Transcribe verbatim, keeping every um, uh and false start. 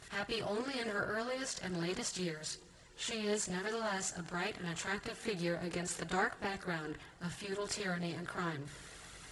Happy only in her earliest and latest years, she is nevertheless a bright and attractive figure against the dark background of feudal tyranny and crime.